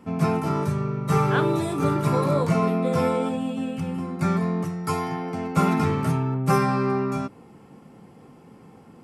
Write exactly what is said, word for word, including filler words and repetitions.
I'm living for today.